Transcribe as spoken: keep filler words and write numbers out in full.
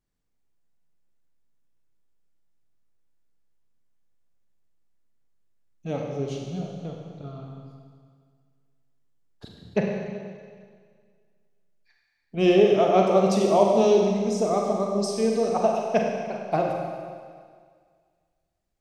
Ja, sehr schön. Ja, ja, da. Nee, hat, hat natürlich auch eine, eine gewisse Art von Atmosphäre. Aber